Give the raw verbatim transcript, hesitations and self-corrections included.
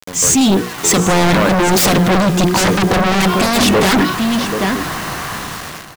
sí se puede ver como un ser político y como un activista